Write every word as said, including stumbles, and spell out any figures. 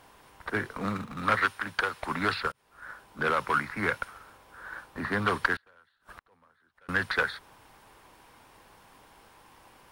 un, una réplica curiosa de la policía, diciendo que esas tomas están hechas